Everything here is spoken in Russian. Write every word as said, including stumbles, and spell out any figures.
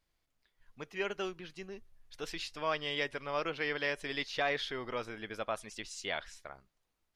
Мы твердо убеждены, что существование ядерного оружия является величайшей угрозой для безопасности всех стран.